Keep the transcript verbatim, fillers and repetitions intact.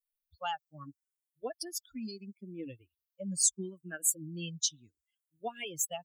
platform. What does creating community in the School of Medicine mean to you? Why is that